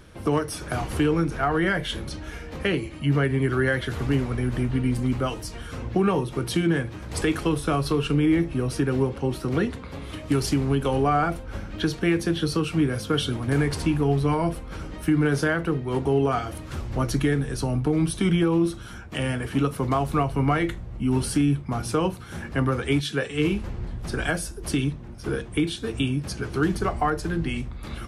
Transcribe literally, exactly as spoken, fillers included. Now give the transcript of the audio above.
thoughts, our feelings, our reactions. Hey, you might even get a reaction from me when their D V Ds need belts. Who knows? But tune in. Stay close to our social media. You'll see that we'll post a link. You'll see when we go live. Just pay attention to social media, especially when N X T goes off. A few minutes after, we'll go live. Once again, it's on Boom Studios. And if you look for Mouth and Off a Mic, you will see myself and brother H to the A to the S to the T to the H to the E to the three to the R to the D.